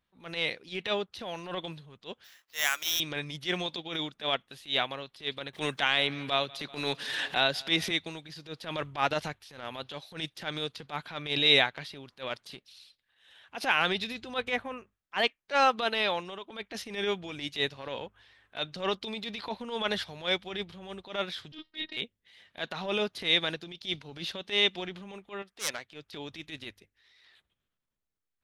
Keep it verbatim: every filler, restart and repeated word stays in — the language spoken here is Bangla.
মানে এটা হচ্ছে অন্যরকম হতো যে আমি মানে নিজের মতো করে উঠতে পারতেছি, আমার হচ্ছে মানে কোনো টাইম বা হচ্ছে কোনো স্পেসে কোনো কিছুতে হচ্ছে আমার বাধা থাকছে না, আমার যখন ইচ্ছা আমি হচ্ছে পাখা মেলে আকাশে উঠতে পারছি। আচ্ছা, আমি যদি তোমাকে এখন আরেকটা মানে অন্যরকম একটা সিনারিও বলি, যে ধরো আহ, ধরো তুমি যদি কখনো মানে সময় পরিভ্রমণ করার সুযোগ পেতে, আহ, তাহলে হচ্ছে মানে তুমি কি ভবিষ্যতে পরিভ্রমণ করতে নাকি হচ্ছে অতীতে যেতে?